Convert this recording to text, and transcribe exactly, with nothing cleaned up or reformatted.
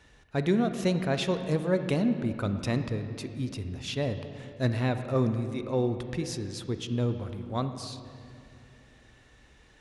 I do not think I shall ever again be contented to eat in the shed, and have only the old pieces which nobody wants.